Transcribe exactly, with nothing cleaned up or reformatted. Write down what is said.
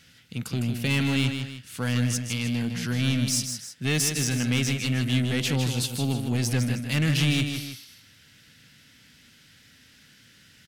including family, friends, and their dreams. This is an amazing interview. Rachel is just full of wisdom and energy.